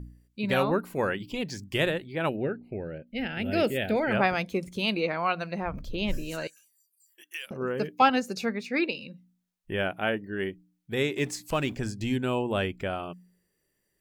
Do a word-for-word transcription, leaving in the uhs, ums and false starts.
You, you know? gotta work for it. You can't just get it. You gotta work for it. Yeah, I can like, go to the yeah, store and yep. buy my kids candy if I wanted them to have candy. Like, yeah, right. The fun is the trick or treating. Yeah, I agree. They. It's funny because do you know like, um,